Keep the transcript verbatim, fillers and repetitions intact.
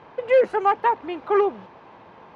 Győzöm a Tatmin klub!